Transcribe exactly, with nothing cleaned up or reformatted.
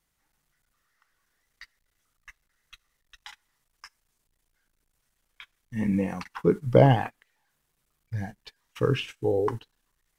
And now put back that first fold